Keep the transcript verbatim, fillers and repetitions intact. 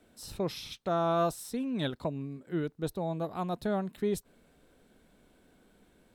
första singel kom ut bestående av Anna Törnqvist,